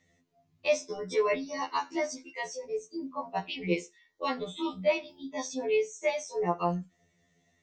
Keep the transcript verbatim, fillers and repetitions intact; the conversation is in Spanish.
Esto llevaría a clasificaciones incompatibles cuando sus delimitaciones se solapan.